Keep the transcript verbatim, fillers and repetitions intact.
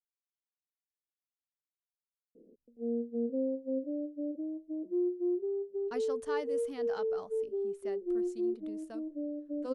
"I shall tie this hand up, Elsie," he said, proceeding to do so. "Those